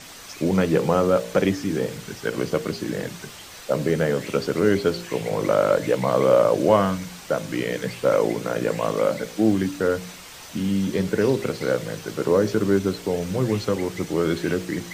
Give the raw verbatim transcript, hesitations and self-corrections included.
una llamada Presidente, cerveza Presidente. También hay otras cervezas como la llamada One, también está una llamada República y entre otras realmente, pero hay cervezas con muy buen sabor, se puede decir aquí,